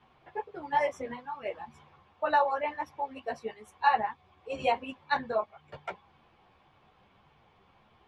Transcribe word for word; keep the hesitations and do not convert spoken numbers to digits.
Autor de una decena de novelas, colabora en las publicaciones Ara y Diarrit Andorra.